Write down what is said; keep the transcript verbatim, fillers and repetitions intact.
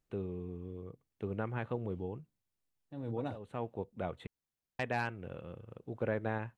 từ từ năm hai không một bốn, năm mười bốn bắt à? đầu sau cuộc đảo chính Maidan ở Ukraine.